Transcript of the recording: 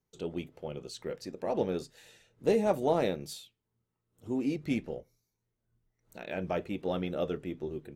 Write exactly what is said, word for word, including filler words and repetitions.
a weak point of the script. See, the problem is they have lions who eat people. And by people, I mean other people who can